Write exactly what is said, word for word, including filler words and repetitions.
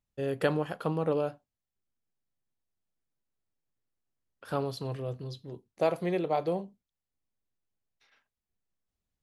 آه، كم واحد كم مرة بقى؟ خمس مرات مظبوط. تعرف مين اللي بعدهم؟